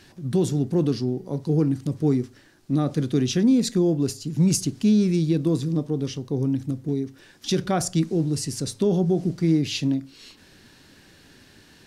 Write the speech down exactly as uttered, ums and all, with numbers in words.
дозволу продажу алкогольних напоїв на території Чернігівської області, в місті Києві є дозвіл на продаж алкогольних напоїв, в Черкаській області це з того боку Київщини.